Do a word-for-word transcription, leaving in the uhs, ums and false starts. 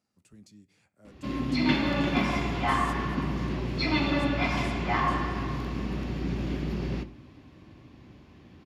twenty